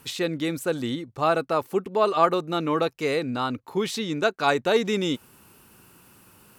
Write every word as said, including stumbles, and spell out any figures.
Asian ಗೇಮ್ಸಲ್ಲಿ Bharat football ಆಡೋದ್ನ ನೋಡಕ್ಕೆ ನಾನ್ ಖುಷಿಯಿಂದ ಕಾಯ್ತಾ ಇದೀನಿ.